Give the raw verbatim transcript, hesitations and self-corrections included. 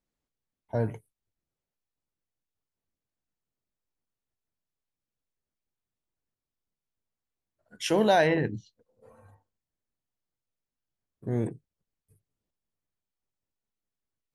حلو. شغل عيال. مم.